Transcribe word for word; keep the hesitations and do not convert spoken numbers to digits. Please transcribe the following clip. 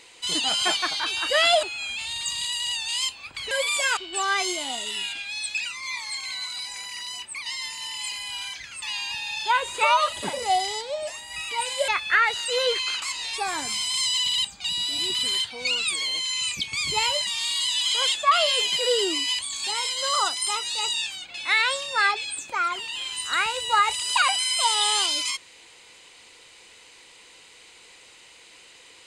Who's crying? Yes, please. Can you actually some? You need to record this. Say, they're saying please. They're not. They're saying, I want some. I want some fish.